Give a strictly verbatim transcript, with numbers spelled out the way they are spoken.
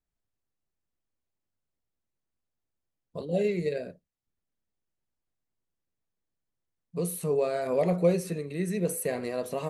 والله بص، هو هو انا كويس في الانجليزي، بس يعني انا بصراحه